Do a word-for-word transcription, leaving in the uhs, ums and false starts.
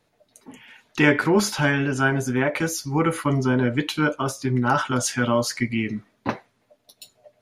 Der Großteil seines Werkes wurde von seiner Witwe aus dem Nachlass herausgegeben.